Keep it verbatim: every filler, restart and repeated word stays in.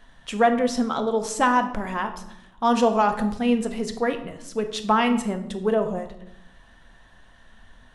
which renders him a little sad, perhaps, Enjolras complains of his greatness, which binds him to widowhood.